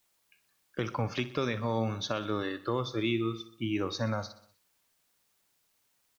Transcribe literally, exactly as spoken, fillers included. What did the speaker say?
El conflicto dejó un saldo de dos heridos y docenas de bajas.